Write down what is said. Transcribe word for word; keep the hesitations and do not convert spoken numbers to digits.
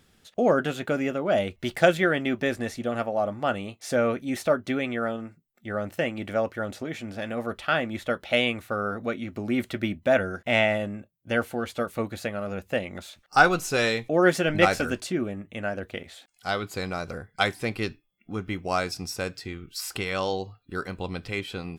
Or does it go the other way? Because you're a new business, you don't have a lot of money, so you start doing your own your own thing, you develop your own solutions, and over time you start paying for what you believe to be better, and therefore start focusing on other things. I would say... Or is it a mix neither. of the two in, in either case? I would say neither. I think it would be wise instead to scale your implementation